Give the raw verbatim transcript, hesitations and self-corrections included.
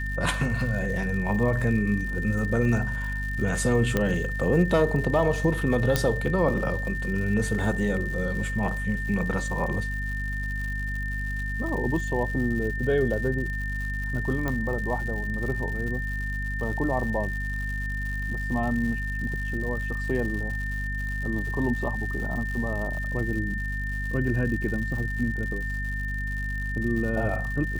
يعني الموضوع كان بالنسبة لنا مأساوي شوية. طب انت كنت بقى مشهور في المدرسة وكده، ولا كنت من الناس الهادية اللي مش معروفين في المدرسة خالص؟ لا هو بص، هو في الابتدائي والاعدادي احنا كلنا من بلد واحده والمدرسه قريبه، فكله عارف بعض. بس ما مش ما كنتش اللي هو الشخصيه اللي, اللي كله مصاحبه كده. انا كنت بقى راجل راجل هادي كده، مصاحب اتنين تلاته بس. في ال- آه. في